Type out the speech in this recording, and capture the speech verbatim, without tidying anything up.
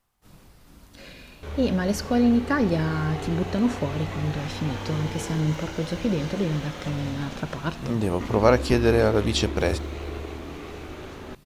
Eh, ma le scuole in Italia ti buttano fuori quando hai finito, anche se hanno un porto giochi dentro, devi andartene in un'altra parte. Devo provare a chiedere alla vicepresidente.